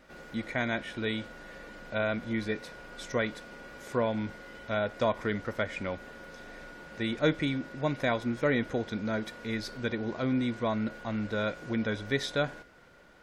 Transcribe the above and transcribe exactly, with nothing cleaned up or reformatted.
you can actually um, use it straight from uh, Darkroom Professional. The O P one thousand, very important note, is that it will only run under Windows Vista